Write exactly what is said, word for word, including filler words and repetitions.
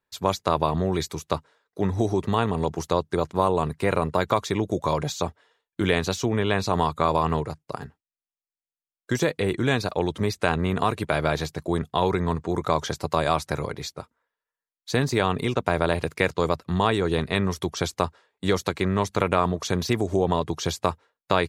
vastaavaa mullistusta, kun huhut maailmanlopusta ottivat vallan kerran tai kaksi lukukaudessa, yleensä suunnilleen samaa kaavaa noudattaen. Kyse ei yleensä ollut mistään niin arkipäiväisestä kuin auringon purkauksesta tai asteroidista. Sen sijaan iltapäivälehdet kertoivat Maijojen ennustuksesta, jostakin Nostradamuksen sivuhuomautuksesta tai